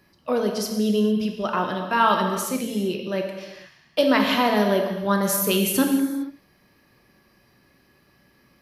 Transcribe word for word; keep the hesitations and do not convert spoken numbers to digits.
or like just meeting people out and about in the city, like in my head, I like want to say something